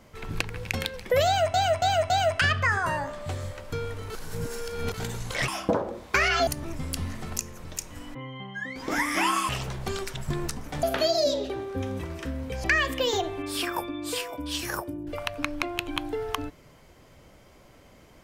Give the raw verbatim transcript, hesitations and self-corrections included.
Blue, blue, blue, blue apple. I. Green. Ice cream.